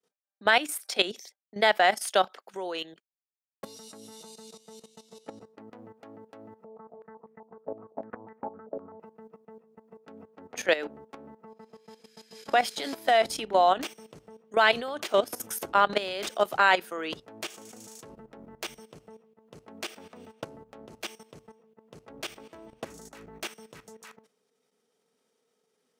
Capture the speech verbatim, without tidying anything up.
Mice teeth never stop growing. True. Question thirty-one. Rhino tusks are made of ivory.